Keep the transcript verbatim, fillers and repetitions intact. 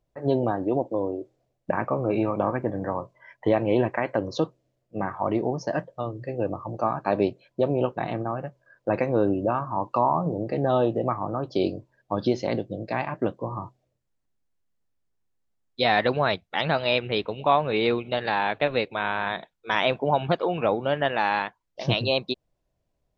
Nhưng mà giữa một người đã có người yêu, đã có gia đình rồi, thì anh nghĩ là cái tần suất mà họ đi uống sẽ ít hơn cái người mà không có. Tại vì giống như lúc nãy em nói đó, là cái người đó họ có những cái nơi để mà họ nói chuyện, họ chia sẻ được những cái áp lực của họ. Dạ đúng rồi, bản thân em thì cũng có người yêu nên là cái việc mà mà em cũng không thích uống rượu nữa, nên là chẳng hạn như em chỉ